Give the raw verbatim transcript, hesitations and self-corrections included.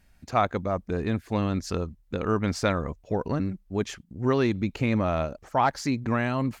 talk about the influence of the urban center of Portland, which really became a proxy ground